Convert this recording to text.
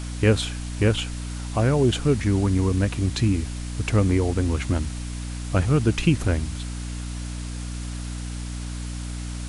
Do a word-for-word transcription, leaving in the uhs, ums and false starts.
"Yes, yes, I always heard you when you were making tea," returned the old Englishman. "I heard the tea things."